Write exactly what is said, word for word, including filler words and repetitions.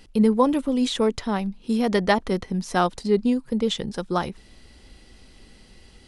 In a wonderfully short time, he had adapted himself to the new conditions of life.